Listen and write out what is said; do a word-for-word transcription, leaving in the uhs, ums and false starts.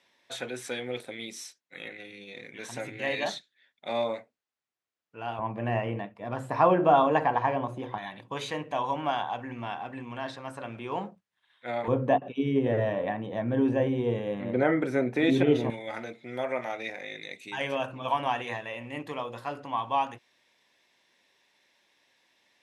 باشا لسه يوم الخميس يعني لسه الخميس الجاي ده؟ هنناقش. اه. لا ربنا يعينك، بس حاول بقى اقول لك على حاجه نصيحه، يعني خش انت وهم قبل ما قبل المناقشه مثلا بيوم، اه، وابدا ايه، يعني اعملوا زي بنعمل برزنتيشن سيميوليشن. وهنتمرن عليها يعني اكيد. ايوه اتمرنوا عليها، لان انتوا لو دخلتوا مع بعض